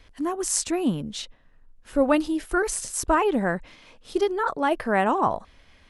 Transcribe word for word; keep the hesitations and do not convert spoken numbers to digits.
and that was strange, for when he first spied her, he did not like her at all.